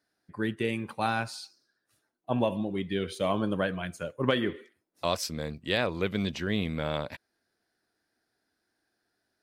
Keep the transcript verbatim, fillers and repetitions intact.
Great day in class. I'm loving what we do, so I'm in the right mindset. What about you? Awesome, man. Yeah, living the dream. Uh,